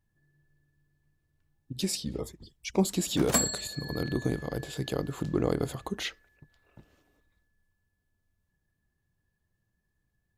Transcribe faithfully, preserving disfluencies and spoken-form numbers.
Qu'est-ce qu'il va faire? Je pense qu'est-ce qu'il va faire Cristiano Ronaldo quand il va arrêter sa carrière de footballeur, il va faire coach?